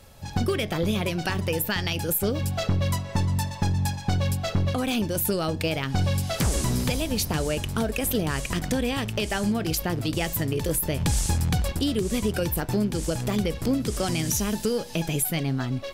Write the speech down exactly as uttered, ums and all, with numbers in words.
Gure taldearen parte izan nahi duzu? Orain duzu aukera. Telebista hauek aurkezleak, aktoreak eta humoristak bilatzen dituzte. irudebikoitza puntu webtalde puntu comen sartu eta izen eman.